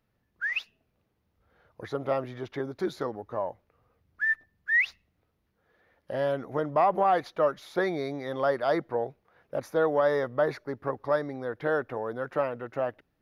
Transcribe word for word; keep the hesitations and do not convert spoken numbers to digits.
Or sometimes you just hear the two-syllable call. And when Bob White starts singing in late April, that's their way of basically proclaiming their territory, and they're trying to attract